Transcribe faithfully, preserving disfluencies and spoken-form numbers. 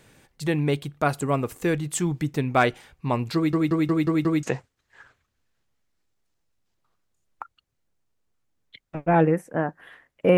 didn't make it past the round of thirty-two, beaten by Mandroid. Morales. Uh,